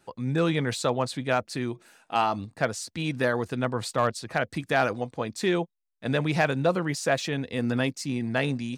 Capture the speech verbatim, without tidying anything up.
a million or so once we got to um, kind of speed there with the number of starts. It kind of peaked out at one point two. And then we had another recession in the nineteen ninety